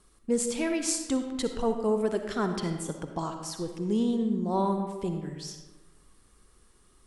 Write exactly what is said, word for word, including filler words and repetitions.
Miss Terry stooped to poke over the contents of the box with lean, long fingers.